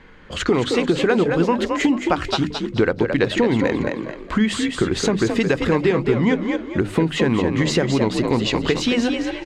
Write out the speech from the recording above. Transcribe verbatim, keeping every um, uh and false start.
Lorsque l'on sait que cela ne représente qu'une partie de la population humaine, plus que le simple fait d'appréhender un peu mieux le fonctionnement du cerveau dans ces conditions précises,